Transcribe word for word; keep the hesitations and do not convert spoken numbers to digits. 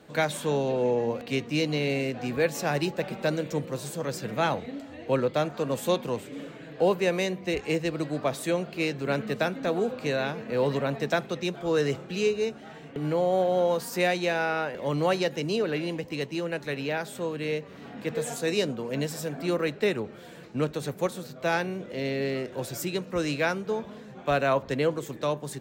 Caso que tiene diversas aristas que están dentro de un proceso reservado. Por lo tanto, nosotros, obviamente, es de preocupación que durante tanta búsqueda eh, o durante tanto tiempo de despliegue no se haya o no haya tenido la línea investigativa una claridad sobre qué está sucediendo. En ese sentido, reitero, nuestros esfuerzos están eh, o se siguen prodigando para obtener un resultado positivo.